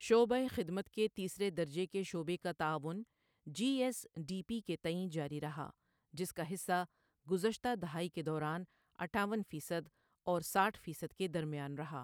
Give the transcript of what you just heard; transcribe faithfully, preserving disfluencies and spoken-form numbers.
شعبہ خدمت کے تیسرے درجے کے شعبے کا تعاون جی ایس ڈی پی کے تئیں جاری رہا جس کا حصہ گذشتہ دہائی کے دوران اٹھاون فیصد اور ساٹھ فیصد کے درمیان رہا۔